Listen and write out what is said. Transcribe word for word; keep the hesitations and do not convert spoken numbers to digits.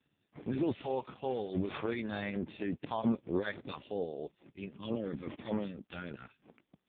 Little Fork Hall was renamed to Tom Rector Hall in honor of a prominent donor.